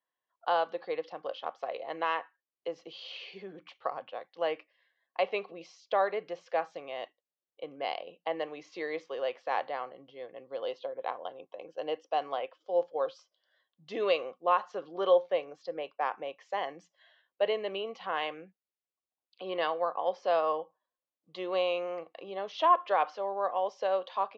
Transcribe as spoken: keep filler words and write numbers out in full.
of the Creative Template Shop site, and that is a huge project. Like, I think we started discussing it in May, and then we seriously like sat down in June and really started outlining things, and it's been like full force doing lots of little things to make that make sense. But in the meantime, you know, we're also doing, you know, shop drops, or we're also talking